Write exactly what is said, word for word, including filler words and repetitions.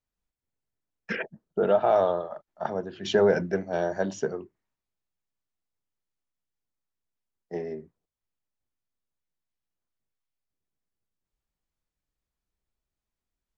صراحة أحمد الفيشاوي قدمها هلس أوي. إيه.